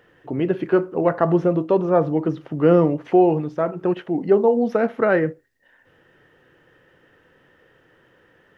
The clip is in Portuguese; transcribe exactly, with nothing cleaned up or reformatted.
comida, fica, eu acabo usando todas as bocas do fogão, o forno, sabe? Então, tipo, e eu não uso air fryer.